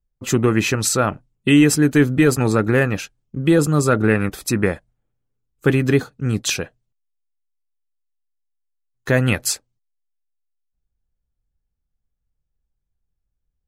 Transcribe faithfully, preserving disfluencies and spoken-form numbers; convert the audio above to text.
чудовищем сам, и если ты в бездну заглянешь, бездна заглянет в тебя. Фридрих Ницше. Конец.